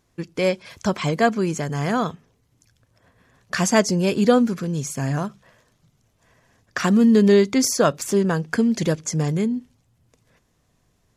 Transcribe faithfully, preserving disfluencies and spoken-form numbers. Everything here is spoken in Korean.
때 더 밝아 보이잖아요. 가사 중에 이런 부분이 있어요. 감은 눈을 뜰 수 없을 만큼 두렵지만은